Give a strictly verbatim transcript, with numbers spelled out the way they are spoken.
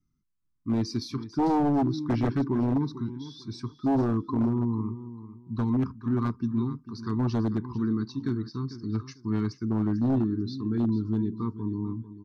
Mais c'est surtout ce que j'ai fait pour le moment, c'est surtout euh, comment dormir plus rapidement, parce qu'avant j'avais des problématiques avec ça, c'est-à-dire que je pouvais rester dans le lit et le sommeil ne venait pas pendant